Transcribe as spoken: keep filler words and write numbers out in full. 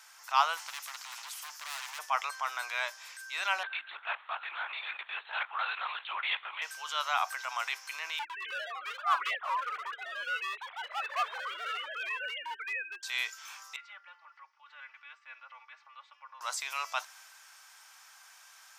காதல் திரைப்படத்தில் வந்து சூப்பராக அருமையாக பாடல் பாடினாங்க. இதனால டீச்சர் பேக் பார்த்தீங்கன்னா நீங்க ரெண்டு பேரும் சேரக்கூடாது, நம்ம ஜோடி எப்பவுமே பூஜாதா அப்படின்ற மாதிரி பின்னணி டிஜே பிளாக் மற்றும் பூஜா ரெண்டு பேரும் சேர்ந்து ரொம்ப சந்தோஷப்பட்டு ரசிகர்கள் பார்த்து